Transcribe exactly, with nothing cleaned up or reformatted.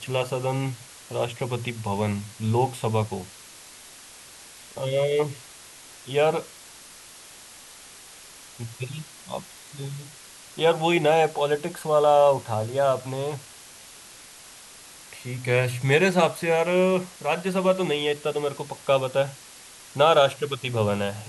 पिछला सदन राष्ट्रपति भवन, लोकसभा को। अ, यार मेरी आपसे यार वही ना है, पॉलिटिक्स वाला उठा लिया आपने। ठीक है, मेरे हिसाब से यार राज्यसभा तो नहीं है, इतना तो मेरे को पक्का पता है। ना राष्ट्रपति भवन है।